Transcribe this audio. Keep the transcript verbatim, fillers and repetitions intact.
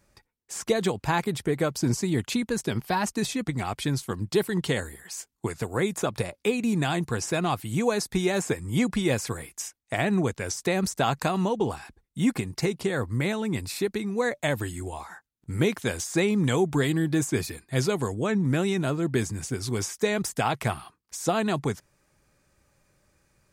Schedule package pickups and see your cheapest and fastest shipping options from different carriers, with rates up to eighty-nine percent off U S P S and U P S rates. And with the Stamps dot com mobile app, you can take care of mailing and shipping wherever you are. Make the same no-brainer decision as over one million other businesses with Stamps dot com. Sign up with